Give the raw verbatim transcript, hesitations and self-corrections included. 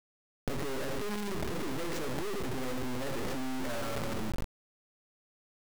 Okay, I think okay, there's a good if you have uh,